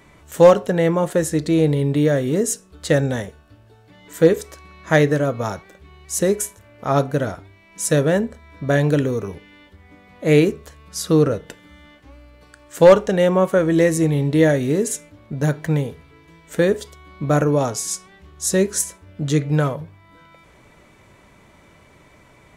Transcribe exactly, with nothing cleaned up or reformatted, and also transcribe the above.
Fourth name of a city in India is Chennai. Fifth, Hyderabad. Sixth, Agra. Seventh, Bengaluru. Eighth, Surat. Fourth name of a village in India is Dhakni. Fifth, Barwas. Sixth, Jignav.